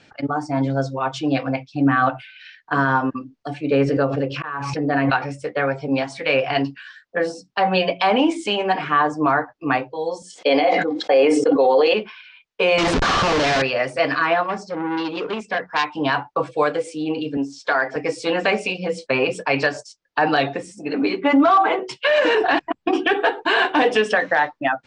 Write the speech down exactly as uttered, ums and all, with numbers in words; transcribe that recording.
in Los Angeles watching it when it came out um, a few days ago for the cast. And then I got to sit there with him yesterday. And there's, I mean, any scene that has Mark Michaels in it, who plays the goalie, is hilarious. And I almost immediately start cracking up before the scene even starts. Like as soon as I see his face, I just, I'm like, this is going to be a good moment. I just start cracking up.